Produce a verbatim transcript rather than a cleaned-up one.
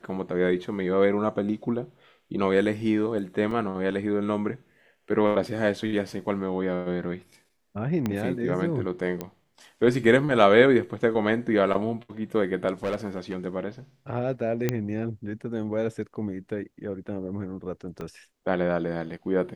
como te había dicho, me iba a ver una película y no había elegido el tema, no había elegido el nombre, pero gracias a eso ya sé cuál me voy a ver, ¿oíste? Ah, genial Definitivamente eso. lo tengo. Entonces, si quieres, me la veo y después te comento y hablamos un poquito de qué tal fue la sensación, ¿te parece? Ah, dale, genial. Yo ahorita también voy a hacer comidita y y ahorita nos vemos en un rato entonces. Dale, dale, dale, cuídate.